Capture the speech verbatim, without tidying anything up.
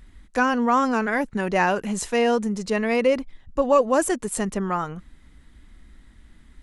Gone wrong on Earth, no doubt, has failed and degenerated, but what was it that sent him wrong?